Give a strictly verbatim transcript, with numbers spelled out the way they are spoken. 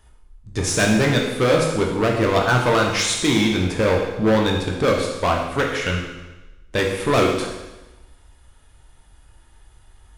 Descending at first with regular avalanche speed until worn into dust by friction, they float.